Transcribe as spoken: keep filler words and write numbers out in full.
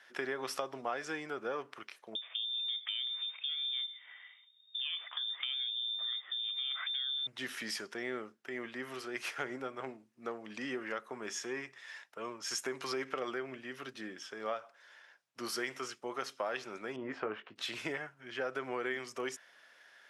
teria gostado mais ainda dela, porque com difícil, eu tenho, tenho livros aí que eu ainda não, não li, eu já comecei, então esses tempos aí para ler um livro de, sei lá, duzentas e poucas páginas, nem isso eu acho que tinha, já demorei uns dois